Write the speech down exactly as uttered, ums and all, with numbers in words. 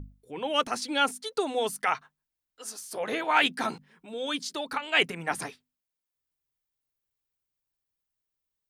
この私が好きと申すか。そ、それはいかん。もう一度考えてみなさい。